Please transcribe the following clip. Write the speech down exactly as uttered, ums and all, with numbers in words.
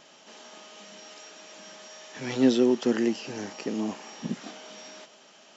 меня зовут арлекино кино